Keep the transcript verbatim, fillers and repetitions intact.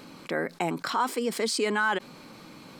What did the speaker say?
and coffee aficionado